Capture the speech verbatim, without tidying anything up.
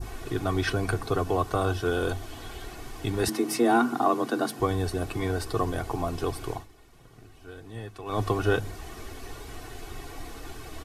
jedna myšlienka, ktorá bola tá, že investícia, alebo teda spojenie s nejakým investorom je ako manželstvo. Že nie je to len o tom, že